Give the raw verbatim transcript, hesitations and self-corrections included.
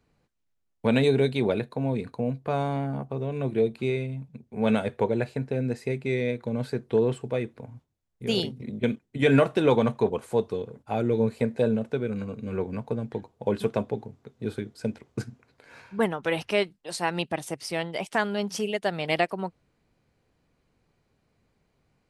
Bueno, yo creo que igual es como bien común para pa todos, no creo que... Bueno, es poca la gente bendecida que conoce todo su país, po. Yo, Sí, yo, yo el norte lo conozco por foto, hablo con gente del norte, pero no, no lo conozco tampoco, o el sur tampoco, yo soy centro. bueno, pero es que, o sea, mi percepción estando en Chile también era como